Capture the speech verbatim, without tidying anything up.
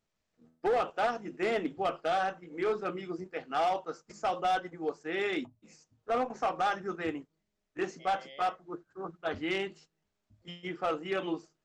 Boa tarde, Dene. Boa tarde, meus amigos internautas. Que saudade de vocês. Estava com saudade, viu, Dene? Desse bate-papo gostoso da gente, que fazíamos